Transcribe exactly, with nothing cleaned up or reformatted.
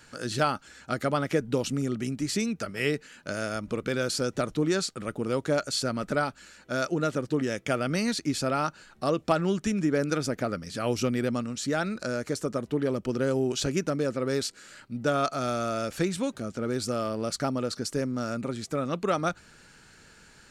Ja acabant aquest dos mil vint-i-cinc, també eh, en properes tertúlies, recordeu que s'emetrà eh, una tertúlia cada mes i serà el penúltim divendres de cada mes. Ja us ho anirem anunciant. Eh, aquesta tertúlia la podreu seguir també a través de eh, Facebook, a través de les càmeres que estem enregistrant el programa.